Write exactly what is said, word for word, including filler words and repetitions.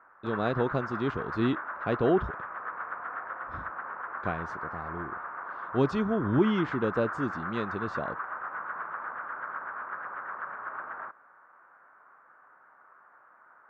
就埋头看自己手机，还抖腿。该死的大陆啊！我几乎无意识的在自己面前的小